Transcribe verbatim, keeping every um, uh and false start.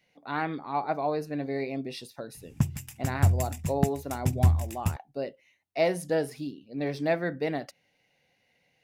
I'm I've always been a very ambitious person, and I have a lot of goals and I want a lot, but as does he. And there's never been a